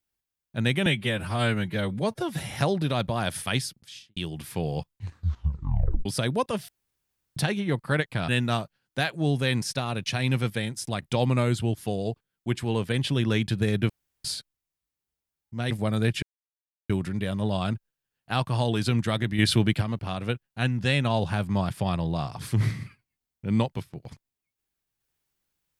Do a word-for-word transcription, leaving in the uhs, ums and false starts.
And they're going to get home and go, what the hell did I buy a face shield for? We'll say, what the f***? Taking your credit card. And uh, that will then start a chain of events like dominoes will fall, which will eventually lead to their divorce. Maybe one of their ch- children down the line. Alcoholism, drug abuse will become a part of it. And then I'll have my final laugh. And not before.